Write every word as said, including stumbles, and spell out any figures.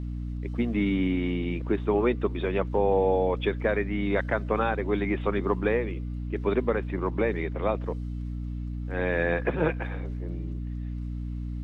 e quindi in questo momento bisogna un po' cercare di accantonare quelli che sono i problemi, che potrebbero essere i problemi che tra l'altro eh,